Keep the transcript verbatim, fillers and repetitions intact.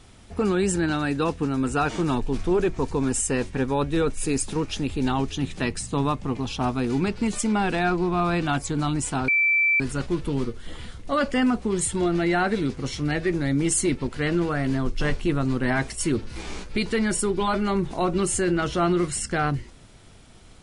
Zakon o izmenama i dopunama Zakona o kulturi po kome se prevodioci stručnih i naučnih tekstova proglašavaju umetnicima, reagovao je Nacionalni savet za kulturu. Ova tema koju smo najavili u prošlonedeljnoj emisiji pokrenula je neočekivanu reakciju. Pitanja se uglavnom odnose na žanrovska